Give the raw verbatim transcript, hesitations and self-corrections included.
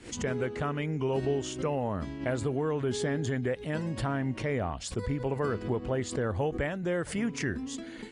and the coming global storm. As the world descends into end-time chaos, the people of Earth will place their hope and their futures